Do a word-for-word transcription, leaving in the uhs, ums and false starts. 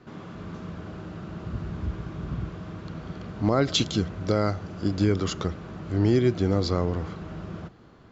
мальчики да и дедушка в мире динозавров